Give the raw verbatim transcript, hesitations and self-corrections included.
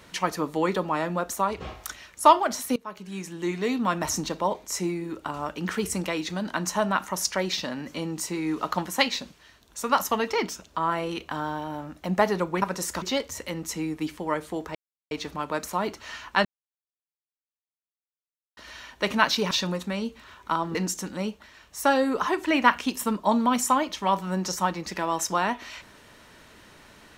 try to avoid on my own website. So I want to see if I could use Lulu, my messenger bot, to uh, increase engagement and turn that frustration into a conversation. So that's what I did. I um, embedded a widget, have a discussion into the four oh four page of my website, and they can actually have with me um, instantly. So hopefully that keeps them on my site rather than deciding to go elsewhere.